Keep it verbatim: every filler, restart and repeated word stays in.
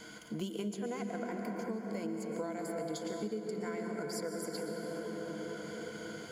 The Internet of Uncontrolled Things brought us a distributed denial of service attempt.